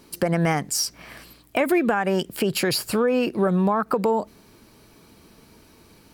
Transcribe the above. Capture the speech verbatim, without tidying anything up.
It's been immense. Everybody features three remarkable